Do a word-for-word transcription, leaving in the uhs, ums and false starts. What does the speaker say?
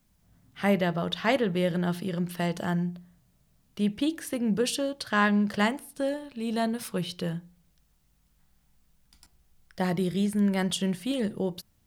Haida baut Heidelbeeren auf ihrem Feld an. Die pieksigen Büsche tragen kleinste lilane Früchte. Da die Riesen ganz schön viel Obst